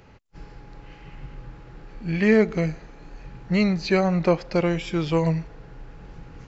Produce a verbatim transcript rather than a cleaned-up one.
лего ниндзяго второй сезон